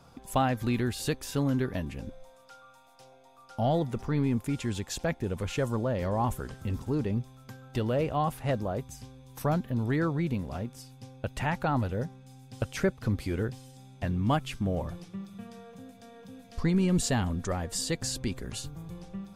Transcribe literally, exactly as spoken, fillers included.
five liter six-cylinder engine. All of the premium features expected of a Chevrolet are offered, including delay-off headlights, front and rear reading lights, a tachometer, a trip computer, and much more. Premium sound drives six speakers,